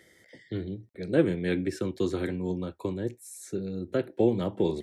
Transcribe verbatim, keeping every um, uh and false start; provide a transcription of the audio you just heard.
Mm-hmm. Ja neviem, jak by som to zhrnul nakoniec, tak pol na pol.